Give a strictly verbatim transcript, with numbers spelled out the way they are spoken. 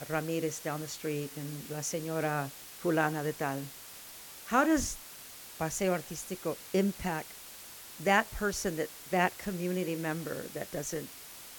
Ramirez down the street and La Señora Fulana de Tal. How does Paseo Artístico impact that person, that that community member that doesn't